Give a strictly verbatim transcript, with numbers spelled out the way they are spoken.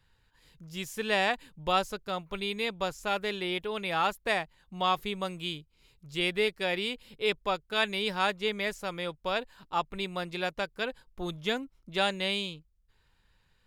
जिसलै बस्स कंपनी ने बस्सा दे लेट होने आस्तै माफी मंगी जेह्दे करी एह् पक्का नेईं हा जे में समें उप्पर अपनी मंजला तक्कर पुज्जङ जां नेईं।